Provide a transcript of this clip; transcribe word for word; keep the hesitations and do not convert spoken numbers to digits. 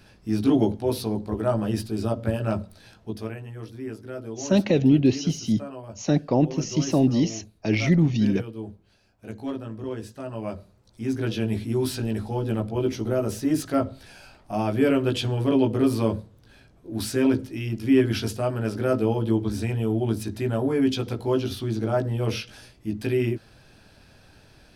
Cinq avenue de Sisi, cinquante six cent dix à Julouville. Izgrađenih i useljenih ovdje na području grada Siska, a vjerujem da ćemo vrlo brzo useliti i dvije višestambene zgrade ovdje u blizini u ulici Tina Ujevića. Također su izgradnje još i tri